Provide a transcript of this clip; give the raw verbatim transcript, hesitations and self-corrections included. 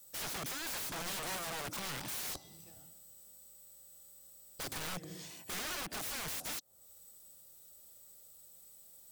Okay? And we're going to confess.